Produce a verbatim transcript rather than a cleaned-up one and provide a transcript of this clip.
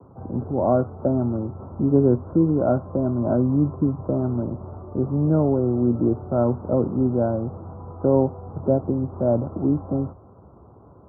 into our family. You guys are truly our family, our YouTube family. There's no way we'd be as far without you guys. So, with that being said, we thank